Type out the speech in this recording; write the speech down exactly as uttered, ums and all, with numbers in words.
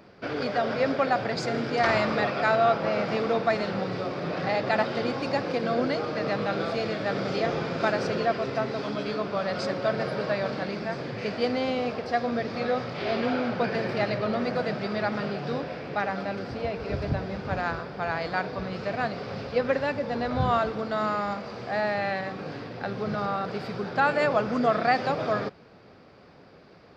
Y también por la presencia en mercados de, de Europa y del mundo. Eh, características que nos unen desde Andalucía y desde Almería para seguir apostando, como digo, por el sector de frutas y hortalizas, que, tiene, que se ha convertido en un potencial económico de primera magnitud para Andalucía y creo que también para, para el arco mediterráneo. Y es verdad que tenemos algunas, eh, algunas dificultades o algunos retos por